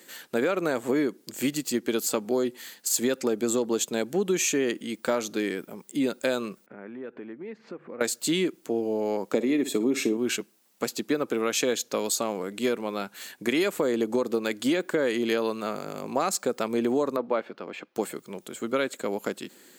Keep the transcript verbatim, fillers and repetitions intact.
Наверное, вы видите перед собой светлое безоблачное будущее и каждые там, N лет или месяцев расти по карьере все выше и выше, постепенно превращаешь в того самого Германа Грефа или Гордона Гека или Элона Маска там, или Уоррена Баффета, вообще пофиг, ну, то есть выбирайте, кого хотите.